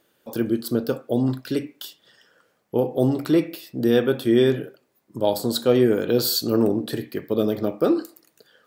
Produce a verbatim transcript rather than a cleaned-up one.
attributt som heter onClick. Og onClick, det betyr hva som skal gjøres når noen trykker på denne knappen.